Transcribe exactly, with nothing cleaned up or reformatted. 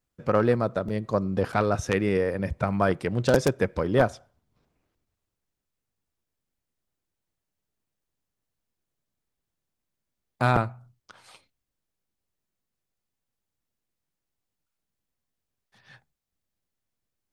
problema también con dejar la serie en stand-by, que muchas veces te spoileás. Ah,